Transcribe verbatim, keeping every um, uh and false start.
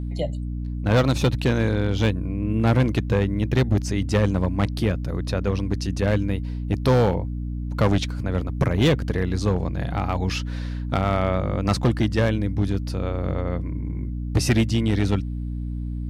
макет. Наверное, все-таки, Жень, на рынке-то не требуется идеального макета. У тебя должен быть идеальный, и то, в кавычках, наверное, проект реализованный, а уж э, насколько идеальный будет э, посередине результат